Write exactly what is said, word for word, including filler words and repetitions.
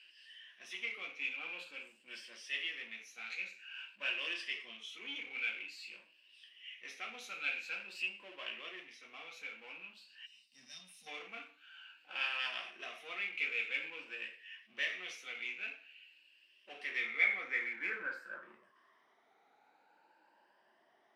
Así que continuamos con nuestra serie de mensajes, valores que construyen una visión. Estamos analizando cinco valores, mis amados hermanos, que dan forma a la forma en que debemos de ver nuestra vida o que debemos de vivir nuestra vida.